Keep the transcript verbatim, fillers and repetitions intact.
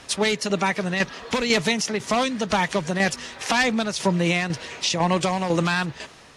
its way to the back of the net, but he eventually found the back of the net five minutes from the end. Sean O'Donnell, the man